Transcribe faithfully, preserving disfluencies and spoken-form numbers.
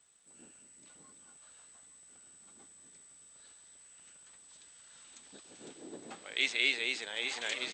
Easy, easy, easy now, easy now, easy.